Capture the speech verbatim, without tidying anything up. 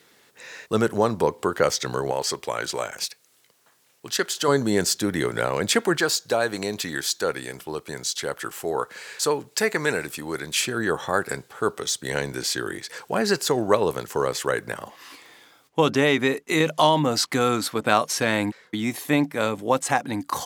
Limit one book per customer while supplies last. Well, Chip's joined me in studio now, and Chip, we're just diving into your study in Philippians chapter four. So take a minute, if you would, and share your heart and purpose behind this series. Why is it so relevant for us right now? Well, Dave, it, it almost goes without saying. You think of what's happening